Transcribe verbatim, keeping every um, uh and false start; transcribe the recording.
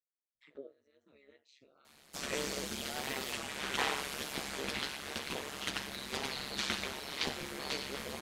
我觉得特别的扯。